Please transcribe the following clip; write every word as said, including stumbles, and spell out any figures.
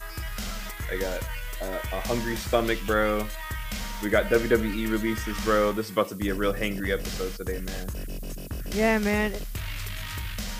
I got uh, a hungry stomach, bro. We got W W E releases, bro. This is about to be a real hangry episode today, man. Yeah, man.